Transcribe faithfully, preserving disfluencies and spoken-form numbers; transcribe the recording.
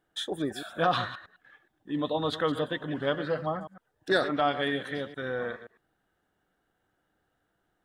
Of niet? Ja. Iemand anders koos dat ik hem moet hebben, zeg maar. Ja. En daar reageert... Uh,